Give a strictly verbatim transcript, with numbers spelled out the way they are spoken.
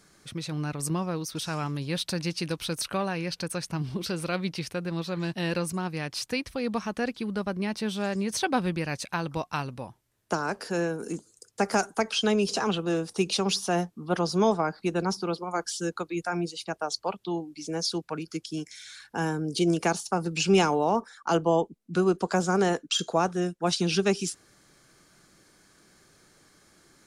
Myśmy się na rozmowę usłyszałam, jeszcze dzieci do przedszkola, jeszcze coś tam muszę zrobić i wtedy możemy rozmawiać. Ty i twoje bohaterki udowadniacie, że nie trzeba wybierać albo, albo. Tak, taka, tak przynajmniej chciałam, żeby w tej książce w rozmowach, w jedenastu rozmowach z kobietami ze świata sportu, biznesu, polityki, um, dziennikarstwa wybrzmiało, albo były pokazane przykłady, właśnie żywe historie